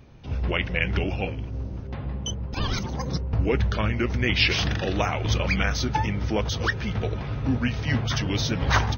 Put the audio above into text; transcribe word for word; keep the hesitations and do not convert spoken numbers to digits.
White man go home. What kind of nation allows a massive influx of people who refuse to assimilate?